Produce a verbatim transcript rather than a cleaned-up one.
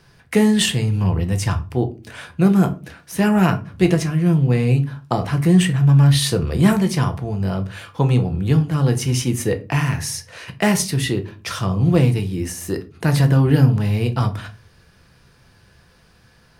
跟随某人的脚步。那么 Sarah 被大家认为呃，她跟随她妈妈什么样的脚步呢？后面我们用到了介系词 as， as 就是成为的意思。大家都认为啊、呃